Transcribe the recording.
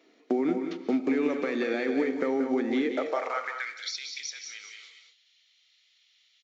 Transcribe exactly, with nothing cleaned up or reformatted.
Punt, ompliu la paella d'aigua i feu-ho bullir a foc ràpid entre cinc i set minuts.